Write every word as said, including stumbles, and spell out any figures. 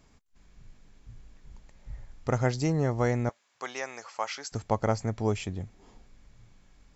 прохождение военнопленных фашистов по красной площади